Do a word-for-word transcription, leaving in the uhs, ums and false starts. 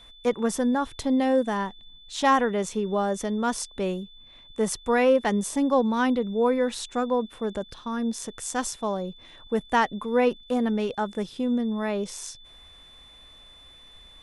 It was enough to know that, shattered as he was and must be, this brave and single-minded warrior struggled for the time successfully with that great enemy of the human race.